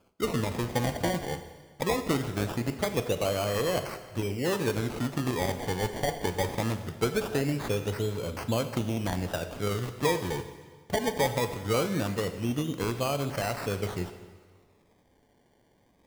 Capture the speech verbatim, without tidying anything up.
This announcement from our sponsor. I'd like to introduce you to Publica by I A S, the award-winning exclusively on-premise software by some of the biggest streaming services and smart T V manufacturers globally. Publica hosts a growing number of leading A V O D and SaaS services